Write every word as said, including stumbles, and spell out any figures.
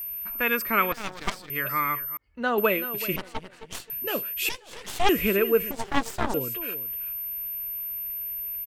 That is kind of what's suggested here, huh? No, wait. No, she, no, she hit it with a sword.